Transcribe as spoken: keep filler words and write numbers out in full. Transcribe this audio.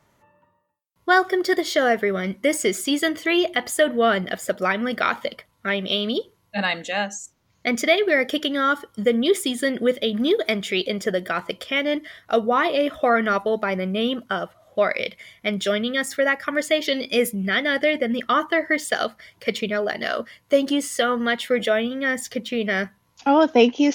Welcome to the show, everyone. This is Season three, Episode one of Sublimely Gothic. I'm Amy. And I'm Jess. And today we are kicking off the new season with a new entry into the Gothic canon, a Y A horror novel by the name of Horrid. And joining us for that conversation is none other than the author herself, Katrina Leno. Thank you so much for joining us, Katrina. Oh, thank you